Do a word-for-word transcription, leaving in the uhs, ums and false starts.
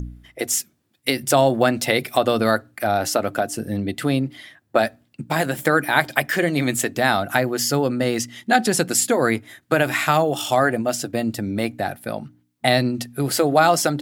It's it's all one take, although there are uh, subtle cuts in between. But by the third act, I couldn't even sit down. I was so amazed, not just at the story, but of how hard it must have been to make that film. And so while sometimes